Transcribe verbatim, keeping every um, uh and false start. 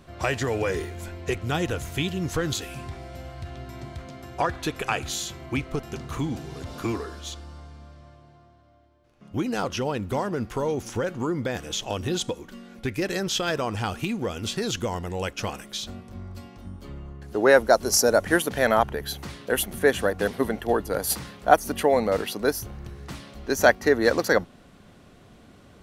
Hydro-Wave, ignite a feeding frenzy. Arctic Ice, we put the cool in coolers. We now join Garmin Pro Fred Roumbanis on his boat to get insight on how he runs his Garmin electronics. The way I've got this set up, here's the Panoptix. There's some fish right there moving towards us. That's the trolling motor. So this, this activity, it looks like a